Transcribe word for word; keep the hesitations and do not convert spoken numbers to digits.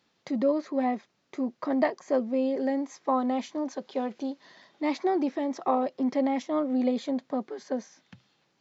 to those who have to conduct surveillance for national security national defence or international relations purposes